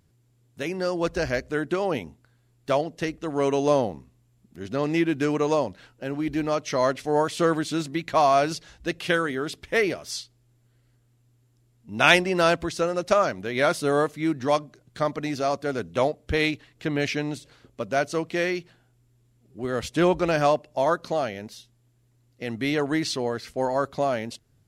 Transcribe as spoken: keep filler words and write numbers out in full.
They know what the heck they're doing. Don't take the road alone. There's no need to do it alone. And we do not charge for our services because the carriers pay us. ninety-nine percent of the time. Yes, there are a few drug companies out there that don't pay commissions, but that's okay. We're still going to help our clients and be a resource for our clients.